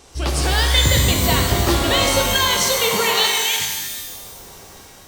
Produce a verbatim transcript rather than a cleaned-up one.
Returning the bitter. Make some noise for me, Brilliant.